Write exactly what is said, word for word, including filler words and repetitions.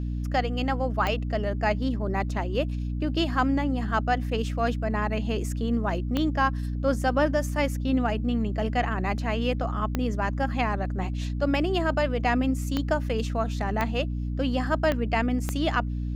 करेंगे ना वो वाइट कलर का ही होना चाहिए, क्योंकि हम ना यहाँ पर फेस वॉश बना रहे हैं स्किन वाइटनिंग का, तो ज़बरदस्त सा स्किन वाइटनिंग निकल कर आना चाहिए, तो आपने इस बात का ख्याल रखना है। तो मैंने यहाँ पर विटामिन सी का फेस वॉश डाला है, तो यहाँ पर विटामिन सी आप